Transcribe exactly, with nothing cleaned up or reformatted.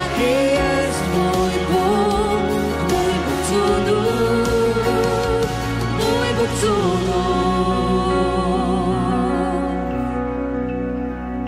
És muito bom, muito tudo, muito tudo.